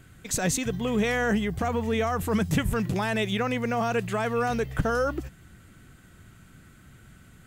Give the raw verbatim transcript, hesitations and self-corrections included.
I see the blue hair. You probably are from a different planet. You don't even know how to drive around the curb.